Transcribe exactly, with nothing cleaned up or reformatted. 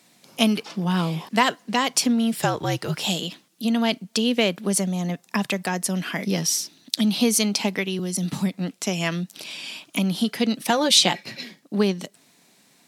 And wow, that, that to me felt mm-hmm. like, okay, you know what? David was a man after God's own heart. Yes. And his integrity was important to him. And he couldn't fellowship with